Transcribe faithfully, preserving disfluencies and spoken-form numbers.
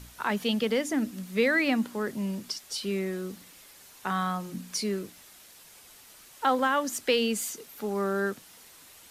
I think it is very important to um, to allow space for